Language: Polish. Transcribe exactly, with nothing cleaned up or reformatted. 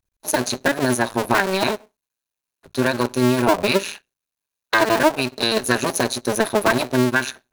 Ci pewne zachowanie, którego ty nie robisz, ale robi, zarzuca ci to zachowanie, ponieważ